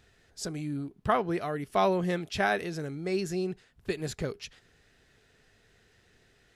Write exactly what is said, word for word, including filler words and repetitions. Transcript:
Some of you probably already follow him. Chad is an amazing fitness coach.